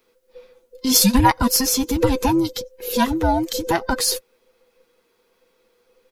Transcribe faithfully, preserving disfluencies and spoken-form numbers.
Issu de la haute société britannique Fairbairn quitta Oxford.